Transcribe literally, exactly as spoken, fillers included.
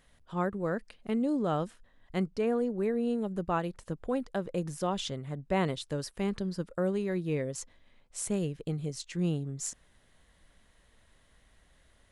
Hard work and new love and daily wearying of the body to the point of exhaustion had banished those phantoms of earlier years, save in his dreams.